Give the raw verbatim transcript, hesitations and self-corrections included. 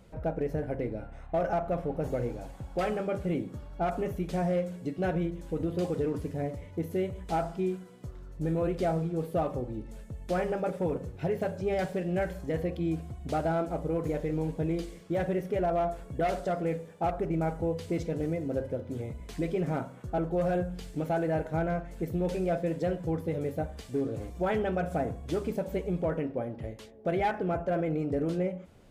आपका प्रेशर हटेगा और आपका फोकस बढ़ेगा। पॉइंट नंबर थ्री, आपने सीखा है जितना भी वो दूसरों को ज़रूर सिखाएं, इससे आपकी मेमोरी क्या होगी, वो साफ होगी। पॉइंट नंबर फोर, हरी सब्जियां या फिर नट्स जैसे कि बादाम, अखरोट या फिर मूंगफली या फिर इसके अलावा डार्क चॉकलेट आपके दिमाग को तेज करने में मदद करती हैं। लेकिन हाँ, अल्कोहल, मसालेदार खाना, स्मोकिंग या फिर जंक फूड से हमेशा दूर रहें। पॉइंट नंबर फाइव, जो कि सबसे इम्पॉर्टेंट पॉइंट है, पर्याप्त मात्रा में नींद जरूर लें।